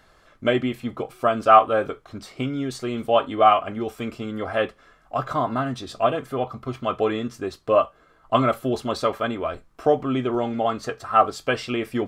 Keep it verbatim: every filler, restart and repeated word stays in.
Maybe if you've got friends out there that continuously invite you out and you're thinking in your head, I can't manage this. I don't feel I can push my body into this, but I'm going to force myself anyway. Probably the wrong mindset to have, especially if you're